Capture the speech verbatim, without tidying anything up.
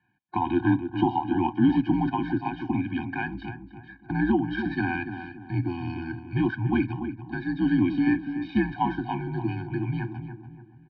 搞得都做好的肉，尤其中国超市它处理的比较干净，它那肉吃起来那个没有什么味道，但是就是有些西人超市他们那个那个面粉